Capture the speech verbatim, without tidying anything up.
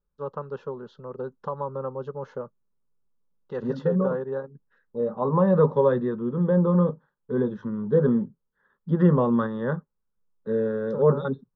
vatandaşı oluyorsun orada. Tamamen amacım o şu an. Ya ben Geleceğe o dair yani. e, Almanya'da kolay diye duydum. Ben de onu öyle düşündüm. Dedim gideyim Almanya'ya. E, Aha. Oradan